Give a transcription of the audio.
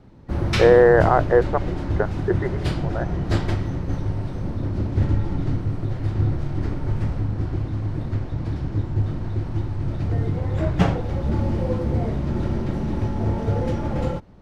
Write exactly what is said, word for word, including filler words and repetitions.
é, a, essa música, esse ritmo, né?